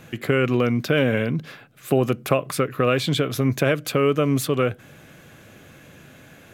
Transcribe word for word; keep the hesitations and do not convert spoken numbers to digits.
We curdle and turn for the toxic relationships, and to have two of them sort of